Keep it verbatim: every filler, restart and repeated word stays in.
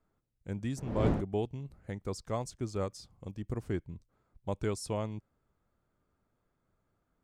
In diesen beiden Geboten hängt das ganze Gesetz und die Propheten. Matthäus zweiundzwanzig,